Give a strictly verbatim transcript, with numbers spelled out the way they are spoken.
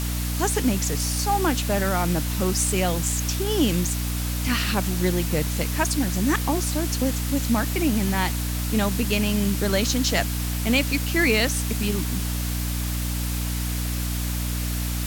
Plus, it makes it so much better on the post-sales teams to have really good fit customers. And that all starts with, with marketing and that, you know, beginning relationship. And if you're curious, if you